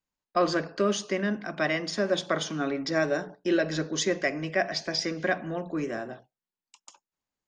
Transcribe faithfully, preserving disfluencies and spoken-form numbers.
Els actors tenen aparença despersonalitzada i l'execució tècnica està sempre molt cuidada.